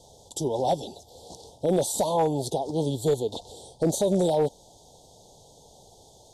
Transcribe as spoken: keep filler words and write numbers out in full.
to eleven. And the sounds got really vivid. And suddenly I was